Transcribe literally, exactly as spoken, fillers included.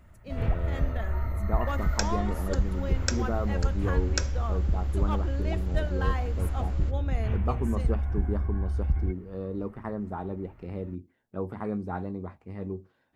independence, but also doing whatever can be done to uplift the lives of women. باخد نصيحته وبياخد نصيحتي، لو في حاجة مزعلاه بيحكيها لي، لو في حاجة مزعلاني بحكيها له.